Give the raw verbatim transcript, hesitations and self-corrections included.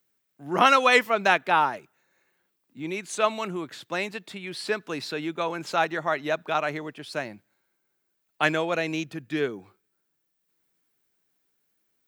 Run away from that guy. You need someone who explains it to you simply so you go inside your heart, yep, God, I hear what you're saying. I know what I need to do.